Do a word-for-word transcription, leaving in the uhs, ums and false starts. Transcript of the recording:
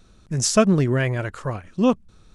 then suddenly rang out a cry. "Look!